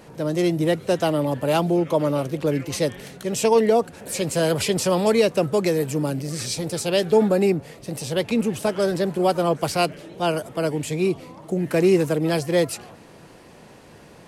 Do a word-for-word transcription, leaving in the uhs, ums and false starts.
de manera indirecta tant en el preàmbul com en l'article vint-i-set. I en segon lloc, sense, sense memòria tampoc hi ha drets humans, sense saber d'on venim, sense saber quins obstacles ens hem trobat en el passat per, per aconseguir conquerir determinats drets.